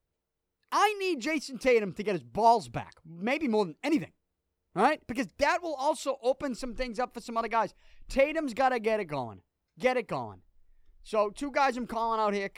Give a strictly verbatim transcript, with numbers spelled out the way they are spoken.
I need Jason Tatum to get his balls back, maybe more than anything, all right? Because that will also open some things up for some other guys. Tatum's got to get it going. Get it going. So two guys I'm calling out here,